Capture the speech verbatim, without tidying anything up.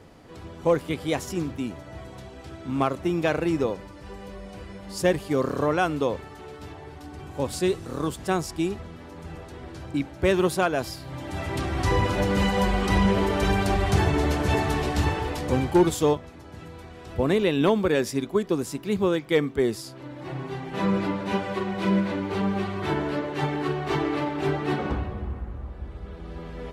Jorge Giacinti, Martín Garrido, Sergio Rolando, José Rustansky y Pedro Salas. Concurso Ponele el nombre al circuito de ciclismo del Kempes.